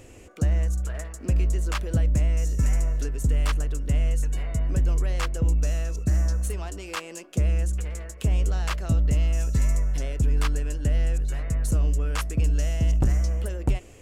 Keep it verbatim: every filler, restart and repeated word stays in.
Blast, make it disappear like magic. Flip it stacks like them dancing. Make them red double bad. See my nigga in the casket. Can't lie, call damage. Had dreams of living lavish. Somewhere speaking land. Play the game.